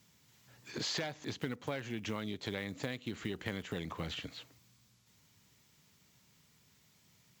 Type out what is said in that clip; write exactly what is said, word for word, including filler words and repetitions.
Seth, it's been a pleasure to join you today, and thank you for your penetrating questions.